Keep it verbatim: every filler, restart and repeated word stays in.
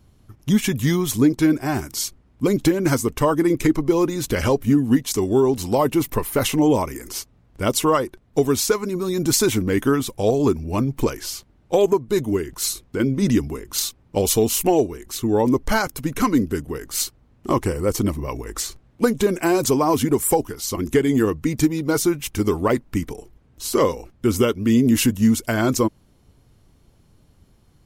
You should use LinkedIn Ads. LinkedIn has the targeting capabilities to help you reach the world's largest professional audience. That's right. Over seventy million decision makers all in one place. All the big wigs, then medium wigs. Also small wigs who are on the path to becoming big wigs. Okay, that's enough about wigs. LinkedIn Ads allows you to focus on getting your B two B message to the right people. So, does that mean you should use ads on